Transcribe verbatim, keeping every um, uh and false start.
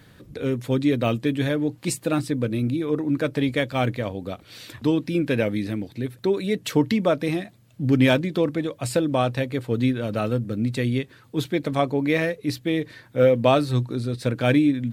फौजी अदालतें जो है वो किस तरह से बनेंगी और उनका तरीक़ाकार क्या होगा। दो तीन तजावीज़ हैं मुख्तलिफ। तो ये छोटी बातें हैं। बुनियादी तौर पे जो असल बात है कि फ़ौजी अदालत बननी चाहिए, उस पर इत्तफाक हो गया है। इस पे बाज़ सरकारी